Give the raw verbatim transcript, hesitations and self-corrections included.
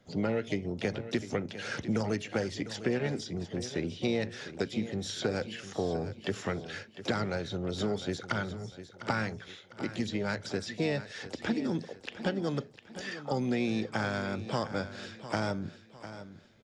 America, you'll get a different knowledge-based experience, and you can see here that you can search for different downloads and resources, and bang, it gives you access here, depending on depending on the on the um, partner. Um,